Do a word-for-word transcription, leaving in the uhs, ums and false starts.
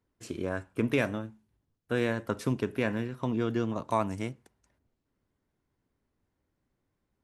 chỉ à, kiếm tiền thôi. Tôi à, tập trung kiếm tiền thôi chứ không yêu đương vợ con gì hết.